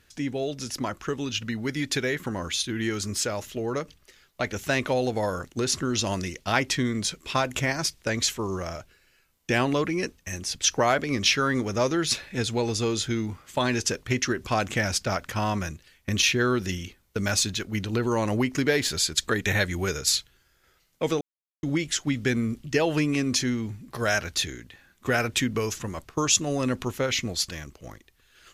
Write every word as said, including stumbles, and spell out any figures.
Steve Olds, it's my privilege to be with you today from our studios in South Florida. I'd like to thank all of our listeners on the iTunes podcast. Thanks for uh, downloading it and subscribing and sharing it with others, as well as those who find us at patriot podcast dot com and, and share the, the message that we deliver on a weekly basis. It's great to have you with us. Over the last two weeks, we've been delving into gratitude. Gratitude both from a personal and a professional standpoint.